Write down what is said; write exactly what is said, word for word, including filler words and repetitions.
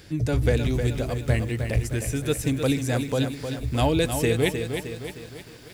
the value with the appended text. This is the simple example. Now let's save it.